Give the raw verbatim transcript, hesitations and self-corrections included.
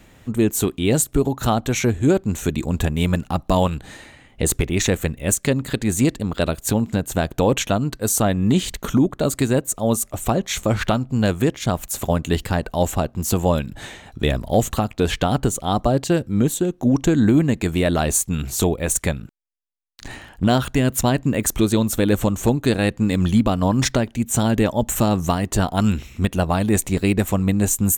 und will zuerst bürokratische Hürden für die Unternehmen abbauen. S P D-Chefin Esken kritisiert im Redaktionsnetzwerk Deutschland, es sei nicht klug, das Gesetz aus falsch verstandener Wirtschaftsfreundlichkeit aufhalten zu wollen. Wer im Auftrag des Staates arbeite, müsse gute Löhne gewährleisten, so Esken. Nach der zweiten Explosionswelle von Funkgeräten im Libanon steigt die Zahl der Opfer weiter an. Mittlerweile ist die Rede von mindestens